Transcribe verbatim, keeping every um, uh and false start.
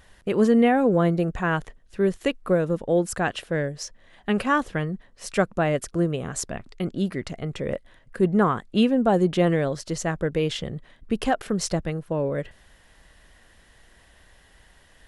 It was a narrow winding path through a thick grove of old Scotch firs, and Catherine, struck by its gloomy aspect and eager to enter it, could not, even by the general's disapprobation, be kept from stepping forward.